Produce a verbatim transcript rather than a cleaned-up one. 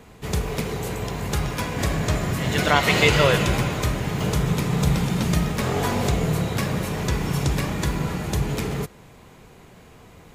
Medyo traffic dito eh.